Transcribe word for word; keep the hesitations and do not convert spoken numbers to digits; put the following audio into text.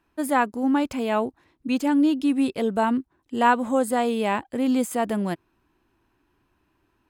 नैरोजा गु मायथाइयाव बिथांनि गिबि एल्बाम लाभ हो जाएआ रिलिज जादोंमोन।